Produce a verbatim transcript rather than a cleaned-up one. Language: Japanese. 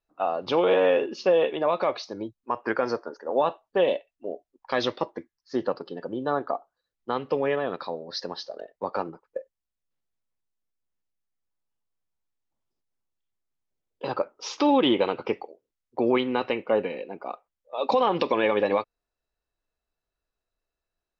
あ、上映してみんなワクワクしてみ、待ってる感じだったんですけど、終わって、もう会場パッて着いた時なんかみんななんか、なんとも言えないような顔をしてましたね。わかんなくて。え、なんか、ストーリーがなんか結構強引な展開で、なんか、あコナンとかの映画みたいにわ